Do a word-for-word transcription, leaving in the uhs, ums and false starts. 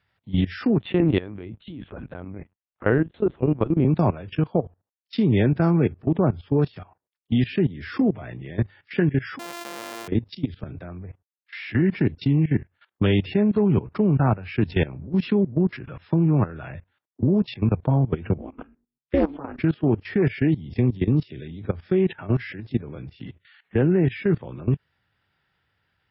以数千年为计算单位。而自从文明到来之后，纪年单位不断缩小，已是以数百年甚至数为计算单位。时至今日，每天都有重大的事件无休无止的蜂拥而来，无情的包围着我们。变化之速确实已经引起了一个非常实际的问题：人类是否能